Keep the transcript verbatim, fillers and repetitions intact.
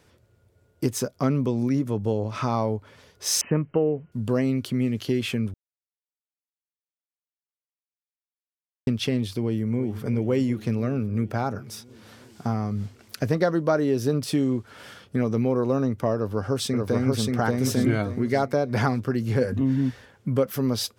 It's unbelievable how simple brain communication can change the way you move and the way you can learn new patterns. Um, I think everybody is into, you know, the motor learning part of rehearsing of things rehearsing and practicing. Things. Yeah. We got that down pretty good. Mm-hmm. But from a